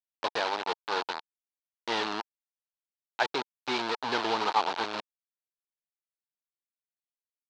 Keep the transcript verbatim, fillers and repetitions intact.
okay, I want to go further. And I think being number one in the Hot one hundred